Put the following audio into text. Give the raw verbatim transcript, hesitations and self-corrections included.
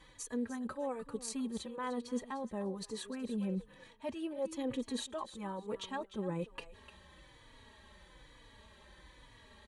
and Glencora could see that a man at his elbow was dissuading him, had even attempted to stop the arm which held the rake.